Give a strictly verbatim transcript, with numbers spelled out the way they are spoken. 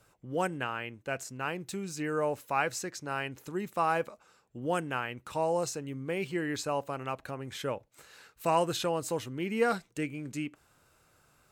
one nine. That's nine two zero, five six nine, three five one nine. Call us and you may hear yourself on an upcoming show. Follow the show on social media, Digging Deep